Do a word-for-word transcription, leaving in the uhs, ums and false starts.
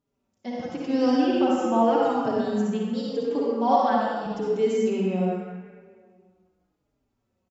And particularly for smaller companies, they need to put more money into this area.